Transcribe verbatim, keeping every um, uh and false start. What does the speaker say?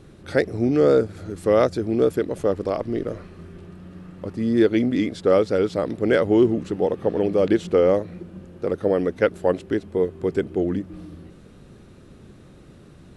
Omkring et hundrede og fyrre til et hundrede og femogfyrre kvadratmeter. Og de er rimelig ens størrelse alle sammen. På nær hovedhuset, hvor der kommer nogen, der er lidt større, da der kommer en markant frontspids på, på den bolig.